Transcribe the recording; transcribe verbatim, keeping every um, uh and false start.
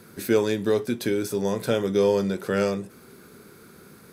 Filling broke the tooth a long time ago in the crown.